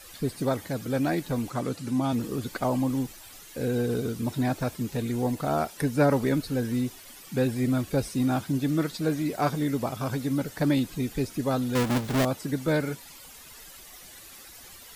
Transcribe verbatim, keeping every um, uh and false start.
ፌስቲቫል ከብለናይ ቶም ካልኦት ድማ ዝቃወሙሉ ምክንያታት እንተልይዎም ካ ክዛረቡ እዮም ስለዚ በዚ መንፈስ ኢና ክንጅምር ስለዚ ኣኽሊሉ ባእኻ ክንጅምር ከመይቲ ፌስቲቫል ምድላዋት ዝግበር